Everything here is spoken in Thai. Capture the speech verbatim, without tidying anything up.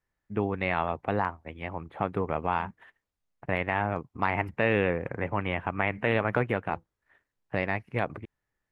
ดูแนวแบบฝรั่งอะไรเงี้ยผมชอบดูแบบว่าอะไรนะแบบ My Hunter อะไรพวกเนี้ยครับ My Hunter มันก็เกี่ยวกับอะไรนะเกี่ยวกับ